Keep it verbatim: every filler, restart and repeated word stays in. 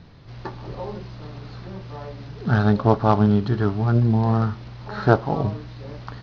I think we'll probably need to do one more triple.